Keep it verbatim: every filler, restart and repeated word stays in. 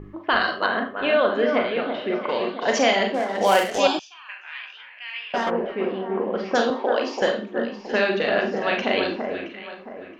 法吗？因为我之前有去过，而且我接下来应该也会去英国生活一阵子，所以我觉得我们可以